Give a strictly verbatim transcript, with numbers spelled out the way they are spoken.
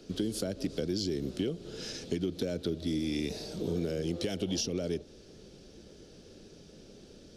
Infatti, per esempio, è dotato di un impianto di solare